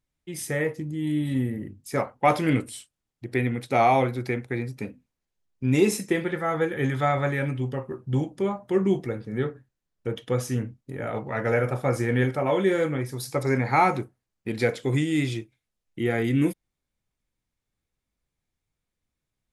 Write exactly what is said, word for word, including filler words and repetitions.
e sete de, sei lá, quatro minutos. Depende muito da aula e do tempo que a gente tem. Nesse tempo ele vai, avali- ele vai avaliando dupla por dupla, por dupla, entendeu? Então, tipo assim, a, a galera tá fazendo e ele tá lá olhando. Aí se você tá fazendo errado, ele já te corrige. E aí no